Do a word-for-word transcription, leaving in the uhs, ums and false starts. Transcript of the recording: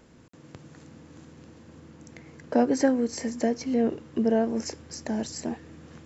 как зовут создателя бравл старса